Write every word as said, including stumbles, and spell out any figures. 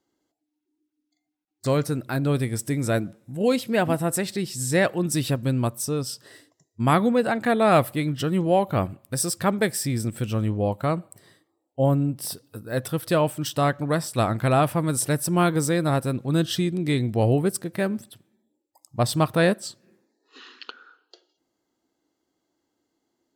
sollte ein eindeutiges Ding sein. Wo ich mir aber tatsächlich sehr unsicher bin, Matze, ist Magomed Ankalaev gegen Johnny Walker. Es ist Comeback-Season für Johnny Walker. Und er trifft ja auf einen starken Wrestler. Ankalaev haben wir das letzte Mal gesehen, da hat er Unentschieden gegen Błachowicz gekämpft. Was macht er jetzt?